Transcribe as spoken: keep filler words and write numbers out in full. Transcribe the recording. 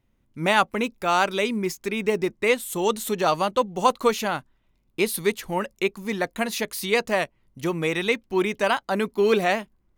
ਮੈਂ ਆਪਣੀ ਕਾਰ ਲਈ ਮਿਸਤਰੀ ਦੇ ਦਿੱਤੇ ਸੋਧ ਸੁਝਾਵਾਂ ਤੋਂ ਬਹੁਤ ਖੁਸ਼ ਹਾਂ। ਇਸ ਵਿੱਚ ਹੁਣ ਇੱਕ ਵਿਲੱਖਣ ਸ਼ਖ਼ਸੀਅਤ ਹੈ ਜੋ ਮੇਰੇ ਲਈ ਪੂਰੀ ਤਰ੍ਹਾਂ ਅਨੁਕੂਲ ਹੈ।